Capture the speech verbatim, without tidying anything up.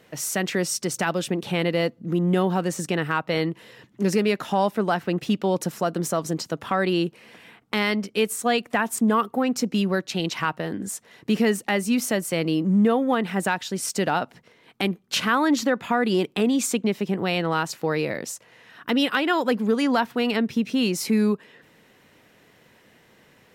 a centrist establishment candidate. We know how this is going to happen. There's going to be a call for left-wing people to flood themselves into the party. And it's like, that's not going to be where change happens. Because as you said, Sandy, no one has actually stood up and challenged their party in any significant way in the last four years. I mean, I know like really left-wing M P Ps who